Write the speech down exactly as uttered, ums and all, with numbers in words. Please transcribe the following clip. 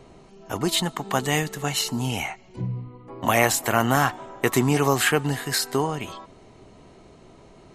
обычно попадают во сне. Моя страна — это мир волшебных историй.